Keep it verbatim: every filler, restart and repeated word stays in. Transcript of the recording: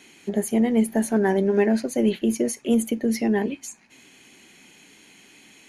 La implantación en esta zona de numerosos edificios institucionales.